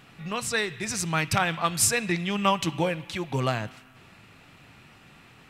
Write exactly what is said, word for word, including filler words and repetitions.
Did not say, this is my time. I'm sending you now to go and kill Goliath.